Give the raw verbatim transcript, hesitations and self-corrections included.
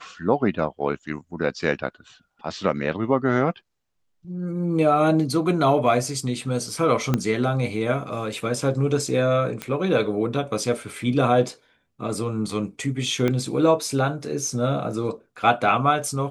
Florida, Rolf, wie- wo du erzählt hattest. Hast du da mehr drüber gehört? Hm, Ja, so genau weiß ich nicht mehr. Es ist halt auch schon sehr lange her. Äh, Ich weiß halt nur, dass er in Florida gewohnt hat, was ja für viele halt äh, so ein, so ein typisch schönes Urlaubsland ist, ne? Also gerade damals noch.